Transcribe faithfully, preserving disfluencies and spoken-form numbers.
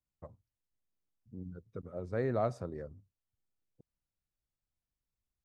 بتبقى زي العسل يعني.